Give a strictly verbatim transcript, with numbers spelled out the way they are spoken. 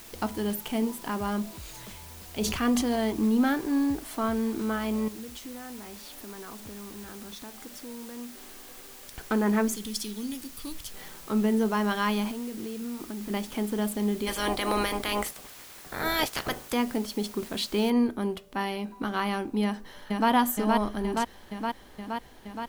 ob du das kennst, aber ich kannte niemanden von meinen Mitschülern, weil ich für meine Ausbildung in eine andere Stadt gezogen bin. Und dann habe ich so durch die Runde geguckt und bin so bei Mariah hängen geblieben. Und vielleicht kennst du das, wenn du dir so in dem Moment denkst, ah, ich glaube, mit der könnte ich mich gut verstehen. Und bei Mariah und mir war das so. Und